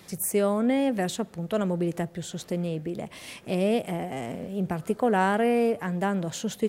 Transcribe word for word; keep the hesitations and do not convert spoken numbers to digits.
verso appunto una mobilità più sostenibile e eh, in particolare andando a sostituire